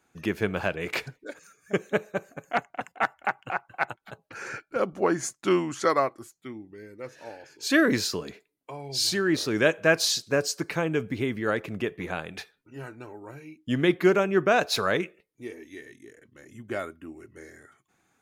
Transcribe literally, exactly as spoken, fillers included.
give him a headache. That boy Stu, shout out to Stu, man. That's awesome. Seriously. Oh, seriously, that that's that's the kind of behavior I can get behind. Yeah, I know, right? You make good on your bets, right? Yeah, yeah, yeah, man. You got to do it, man.